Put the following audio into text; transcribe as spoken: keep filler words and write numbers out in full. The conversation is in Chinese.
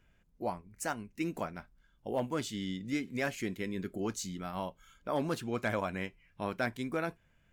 网站顶管呐、啊，原本是你你要选填你的国籍嘛吼，那我们是无台湾的哦，但经过咱